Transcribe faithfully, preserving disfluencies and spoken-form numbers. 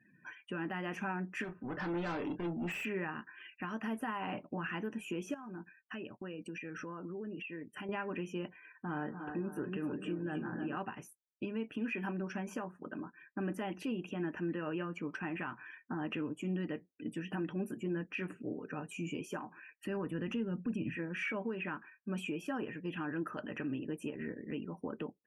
就让大家穿上制服，他们要有一个仪式啊。然后他在我孩子的学校呢，他也会就是说，如果你是参加过这些呃童子这种军的呢，也要把，因为平时他们都穿校服的嘛，那么在这一天呢，他们都要要求穿上呃这种军队的，就是他们童子军的制服，主要去学校。所以我觉得这个不仅是社会上，那么学校也是非常认可的这么一个节日的一个活动。